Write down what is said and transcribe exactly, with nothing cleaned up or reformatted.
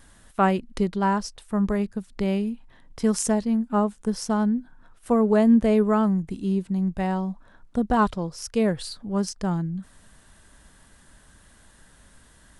Fight did last from break of day till setting of the sun, for when they rung the evening bell, the battle scarce was done.